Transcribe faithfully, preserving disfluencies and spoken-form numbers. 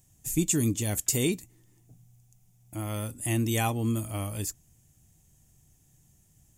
featuring Jeff Tate, uh, and the album uh, is